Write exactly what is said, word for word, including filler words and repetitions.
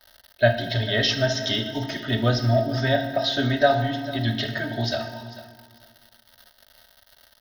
La pie-grièche masquée occupe les boisements ouverts parsemés d'arbustes et de quelques gros arbres.